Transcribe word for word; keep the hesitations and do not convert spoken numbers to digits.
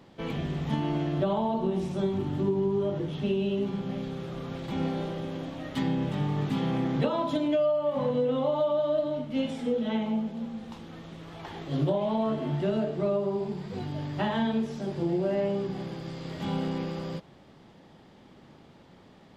Dog whistling fool of a king. Don't you know that old Dixieland is more than dirt road and simple way?